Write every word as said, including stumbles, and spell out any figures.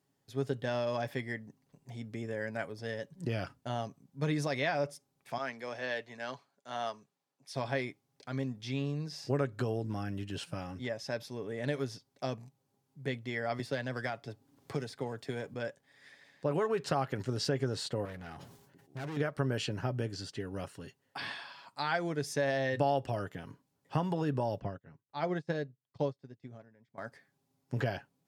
with a doe. I figured he'd be there and that was it. Yeah. Um, but he's like, yeah, that's fine. Go ahead. You know? Um, so I, I'm in jeans. What a gold mine you just found. Yes, absolutely. And it was a big deer. Obviously I never got to put a score to it, but like, what are we talking for the sake of the story now? Now that we got permission, how big is this deer roughly? I would have said ballpark him. Humbly ballpark him. I would have said close to the two hundred inch mark. Okay.